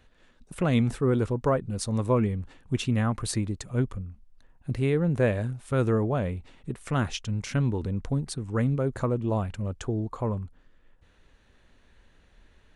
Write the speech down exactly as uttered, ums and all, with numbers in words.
The flame threw a little brightness on the volume, which he now proceeded to open, and here and there, further away, it flashed and trembled in points of rainbow-coloured light on a tall column.